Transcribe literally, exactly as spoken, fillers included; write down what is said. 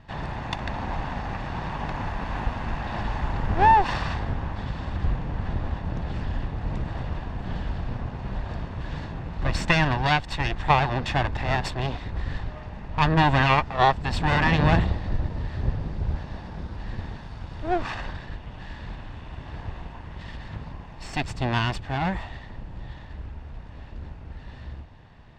If I stay on the left here, you probably won't try to pass me. I'm moving off, off this road anyway. Whew. sixty miles per hour.